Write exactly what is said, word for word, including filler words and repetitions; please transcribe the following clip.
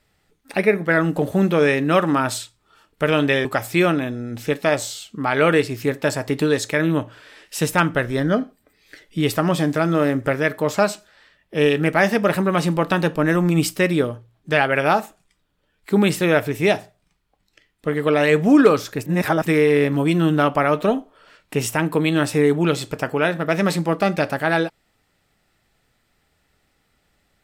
hay que recuperar un conjunto de normas, perdón, de educación en ciertos valores y ciertas actitudes que ahora mismo se están perdiendo y estamos entrando en perder cosas. Eh, me parece, por ejemplo, más importante poner un ministerio de la verdad que un ministerio de la felicidad. Porque con la de bulos que están de, moviendo de un lado para otro, que se están comiendo una serie de bulos espectaculares, me parece más importante atacar al